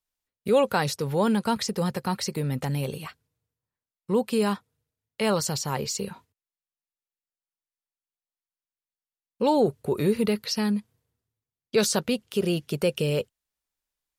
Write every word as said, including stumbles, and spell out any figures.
Julkaistu vuonna kaksituhattakaksikymmentäneljä. Lukija Elsa Saisio. Luukku yhdeksän, jossa pikkiriikki tekee